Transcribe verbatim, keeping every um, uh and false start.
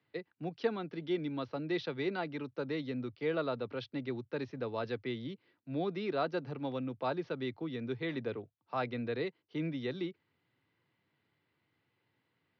ಮುಖ್ಯಮಂತ್ರಿಗೆ ನಿಮ್ಮ ಸಂದೇಶವೇನಾಗಿರುತ್ತದೆ ಎಂದು ಕೇಳಲಾದ ಪ್ರಶ್ನೆಗೆ ಉತ್ತರಿಸಿದ ವಾಜಪೇಯಿ, ಮೋದಿ ರಾಜಧರ್ಮವನ್ನು ಪಾಲಿಸಬೇಕು ಎಂದು ಹೇಳಿದರು. ಹಾಗೆಂದರೆ ಹಿಂದಿಯಲ್ಲಿ